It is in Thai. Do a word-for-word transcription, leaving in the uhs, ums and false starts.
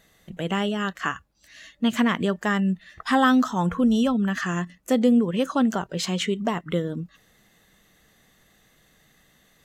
เป็นไปได้ยากค่ะในขณะเดียวกันพลังของทุนนิยมนะคะจะดึงดูดให้คนกลับไปใช้ชีวิตแบบเดิม